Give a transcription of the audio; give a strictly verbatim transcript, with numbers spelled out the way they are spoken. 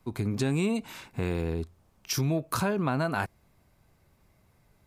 굉장히 에, 주목할 만한 아